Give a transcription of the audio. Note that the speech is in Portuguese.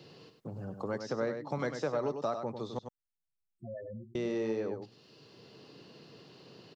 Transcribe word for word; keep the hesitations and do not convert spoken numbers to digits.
Uhum. Como é que você vai, como é que você vai lutar contra os zombies?